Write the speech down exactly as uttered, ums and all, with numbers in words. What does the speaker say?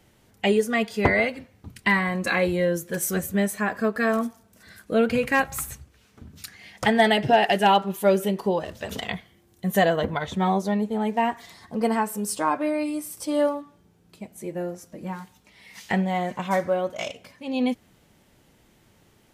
I use my Keurig, and I use the Swiss Miss hot cocoa little K-cups. And then I put a dollop of frozen Cool Whip in there instead of like marshmallows or anything like that. I'm going to have some strawberries too. Can't see those, but yeah. And then a hard-boiled egg.